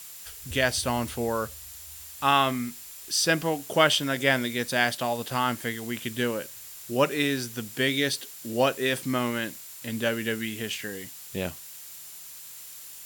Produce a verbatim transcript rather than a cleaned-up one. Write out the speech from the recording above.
Gaston for. Um, simple question again that gets asked all the time. Figure we could do it. What is the biggest what if moment in W W E history? Yeah.